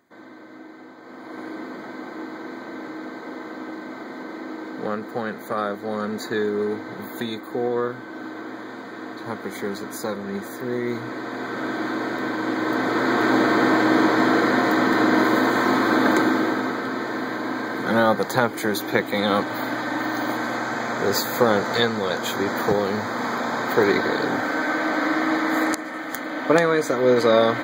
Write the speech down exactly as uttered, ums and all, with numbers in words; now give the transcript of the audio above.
one point five one two V core. Temperature's at seventy-three. And now the temperature's picking up. This front inlet should be pulling pretty good. But anyways, that was uh